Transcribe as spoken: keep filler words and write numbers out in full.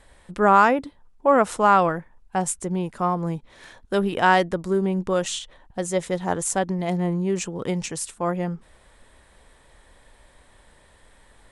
Bride or a flower? Asked Demi calmly, though he eyed the blooming bush as if it had a sudden and unusual interest for him.